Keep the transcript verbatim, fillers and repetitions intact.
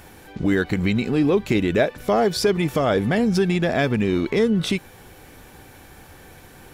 We are conveniently located at five seventy-five Manzanita Avenue in Chico.